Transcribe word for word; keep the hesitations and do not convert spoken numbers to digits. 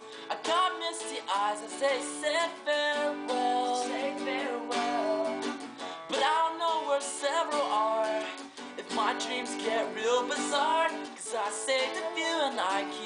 I got misty eyes, I say, say farewell, say farewell. But I don't know where several are, if my dreams get real bizarre. Cause I saved a few and I keep